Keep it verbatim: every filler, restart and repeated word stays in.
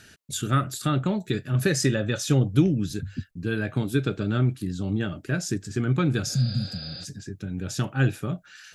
tu, rends, tu te rends compte que, en fait, c'est la version douze de la conduite autonome qu'ils ont mis en place. C'est, c'est même pas une version, c'est, c'est une version alpha.